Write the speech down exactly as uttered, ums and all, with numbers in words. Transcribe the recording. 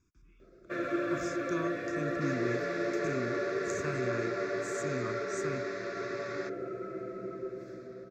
Ysgol Clewnewydd Cyw Chaeau Sion Saith.